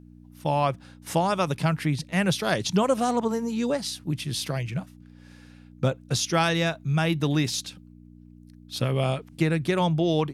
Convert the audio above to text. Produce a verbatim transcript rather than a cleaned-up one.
Five, five other countries and Australia. It's not available in the U S, which is strange enough. But Australia made the list. So uh, get a, get on board